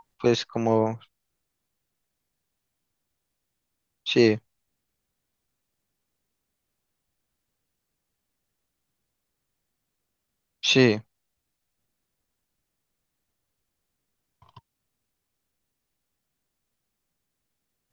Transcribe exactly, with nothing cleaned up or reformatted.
Pues como, sí, sí,